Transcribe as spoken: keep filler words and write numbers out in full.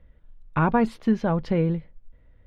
Arbejdstidsaftale